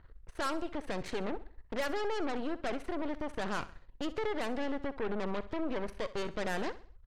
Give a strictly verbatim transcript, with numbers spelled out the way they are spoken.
సాంఘిక సంక్షేమం, రవాణా మరియు పరిశ్రమలతో సహా ఇతర రంగాలతో కూడిన మొత్తం వ్యవస్థ ఏర్పడాలా?